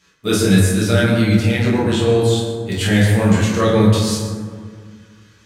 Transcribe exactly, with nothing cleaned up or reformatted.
Listen, it's designed to give you tangible results. It transforms your struggle into